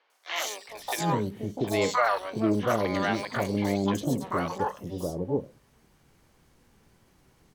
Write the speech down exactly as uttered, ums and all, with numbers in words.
considering the environment that's travelling around the country, just before it drops.